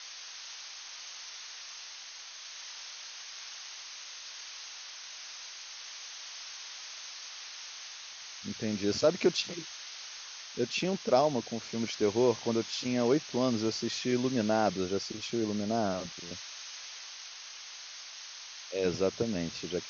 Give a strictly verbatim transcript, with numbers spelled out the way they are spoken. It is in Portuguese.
Entendi. Sabe que eu tinha, eu tinha um trauma com filmes de terror. Quando eu tinha oito anos, eu assisti Iluminado. Já assistiu Iluminado? É, exatamente. Já